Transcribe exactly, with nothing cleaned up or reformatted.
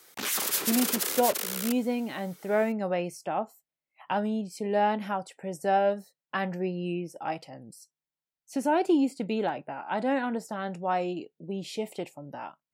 We need to stop using and throwing away stuff, and we need to learn how to preserve and reuse items. Society used to be like that. I don't understand why we shifted from that.